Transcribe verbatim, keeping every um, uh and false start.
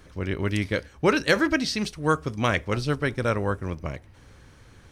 What do you, what do you get? What is, everybody seems to work with Mike. What does everybody get out of working with Mike?